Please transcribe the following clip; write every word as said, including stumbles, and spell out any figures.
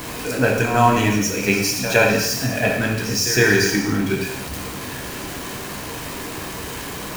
that the Narnians against Jadis, and Edmund is seriously wounded.